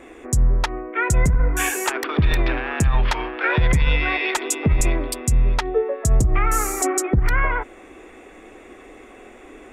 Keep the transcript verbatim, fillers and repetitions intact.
I put it down for baby.